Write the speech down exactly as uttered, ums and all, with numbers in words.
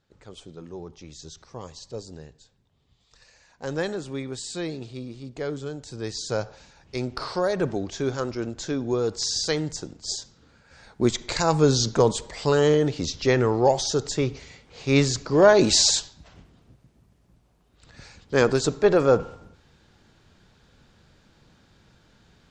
It comes through the Lord Jesus Christ, doesn't it? And then, as we were seeing, he, he goes into this uh, incredible two hundred two word sentence, which covers God's plan, his generosity, his grace. Now, there's a bit of a